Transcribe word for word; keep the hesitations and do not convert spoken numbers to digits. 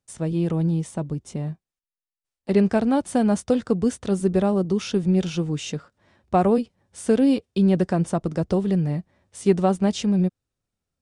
своей иронией события. Реинкарнация настолько быстро забирала души в мир живущих, порой сырые и не до конца подготовленные, с едва значимыми